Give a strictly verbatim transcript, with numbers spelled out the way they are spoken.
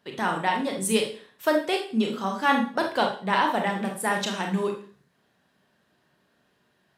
Hội thảo đã nhận diện, phân tích những khó khăn, bất cập đã và đang đặt ra cho Hà Nội.